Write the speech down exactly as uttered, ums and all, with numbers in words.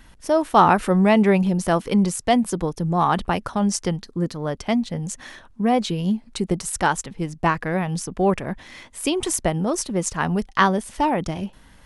So far from rendering himself indispensable to Maud by constant little attentions, Reggie, to the disgust of his backer and supporter, seemed to spend most of his time with Alice Faraday.